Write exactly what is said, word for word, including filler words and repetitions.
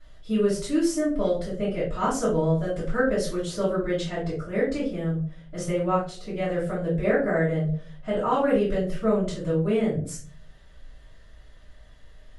He was too simple to think it possible that the purpose which Silverbridge had declared to him, as they walked together from the Bear Garden, had already been thrown to the winds.